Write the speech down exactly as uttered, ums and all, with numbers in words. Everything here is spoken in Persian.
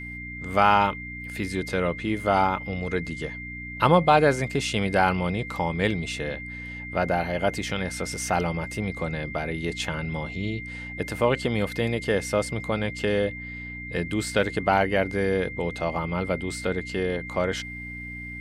و فیزیوتراپی و امور دیگه. اما بعد از اینکه شیمی درمانی کامل میشه و در حقیقت ایشون احساس سلامتی میکنه برای یه چند ماهی، اتفاقی که میفته اینه که احساس میکنه که دوست داره که برگرده به اتاق عمل و دوست داره که کارش